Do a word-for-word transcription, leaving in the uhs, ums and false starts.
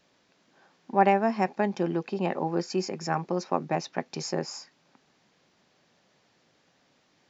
Whatever happened to looking at overseas examples for best practices